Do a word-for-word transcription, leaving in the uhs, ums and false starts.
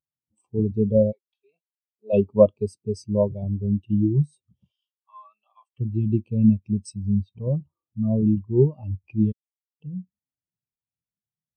for the directory like workspace log I'm going to use. And after J D K and Eclipse is installed, now we'll go and create